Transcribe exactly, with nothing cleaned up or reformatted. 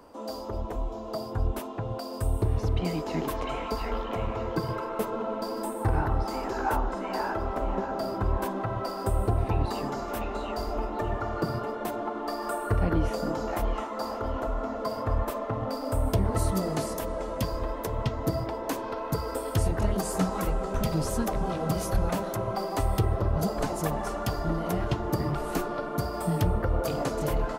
Spiritualité. Corps et âme. Fusion. Talisman. L'osmose. Ce talisman avec plus de cinq mille ans d'histoire représente l'air, le feu, l'eau et la terre.